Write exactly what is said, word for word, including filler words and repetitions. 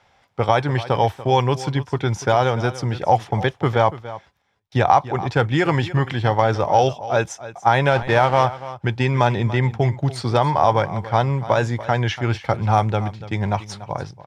bereite mich darauf vor, nutze die Potenziale und setze mich auch vom Wettbewerb hier ab und etabliere mich möglicherweise auch als einer derer, mit denen man in dem Punkt gut zusammenarbeiten kann, weil sie keine Schwierigkeiten haben, damit die Dinge nachzuweisen.